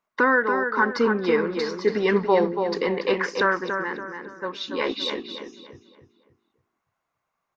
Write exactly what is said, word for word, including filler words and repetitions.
Thurtle continued to be involved in ex-servicemen's associations.